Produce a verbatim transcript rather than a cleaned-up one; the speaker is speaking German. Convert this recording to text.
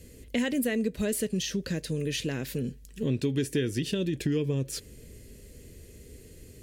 Er hat in seinem gepolsterten Schuhkarton geschlafen. Und du bist dir sicher, die Tür war zu?